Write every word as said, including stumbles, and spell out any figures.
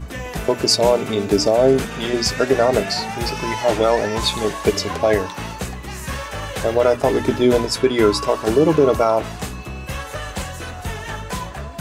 focus on in design is ergonomics, basically how well an instrument fits a player. And what I thought we could do in this video is talk a little bit about